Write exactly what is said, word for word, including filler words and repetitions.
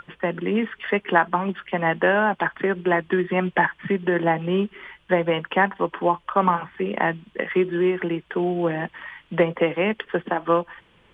stabilise, ce qui fait que la Banque du Canada, à partir de la deuxième partie de l'année vingt vingt-quatre, va pouvoir commencer à réduire les taux euh, d'intérêt. Puis ça, ça va